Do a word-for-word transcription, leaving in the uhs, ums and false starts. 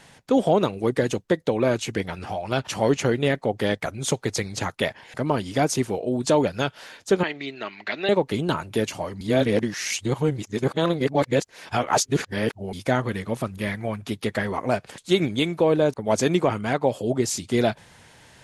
都可能會繼續逼到咧儲備銀行咧採取呢一個嘅緊縮嘅政策嘅。咁啊，而家似乎澳洲人呢，正係面臨緊呢一個幾難嘅財務啊，你你可以面對到幾多嘅啊而家佢哋嗰份嘅按揭嘅計劃咧，應唔應該咧，或者呢個係咪一個好嘅時機咧？